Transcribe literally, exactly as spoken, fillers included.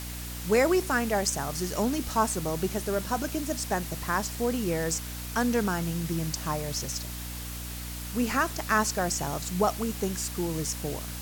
Where we find ourselves is only possible because the Republicans have spent the past forty years undermining the entire system. We have to ask ourselves what we think school is for.